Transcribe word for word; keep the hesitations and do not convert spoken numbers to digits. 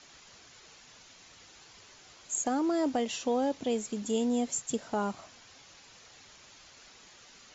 самое большое произведение в стихах